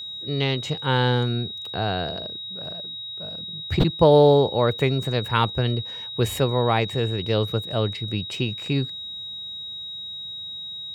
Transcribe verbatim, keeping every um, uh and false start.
Um, uh, uh, uh, people or things that have happened with civil rights as it deals with L G B T Q